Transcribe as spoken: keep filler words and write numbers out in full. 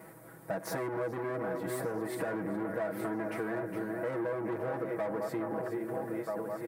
That same living room, as you slowly started to move that furniture in, hey, lo and behold, it probably seemed like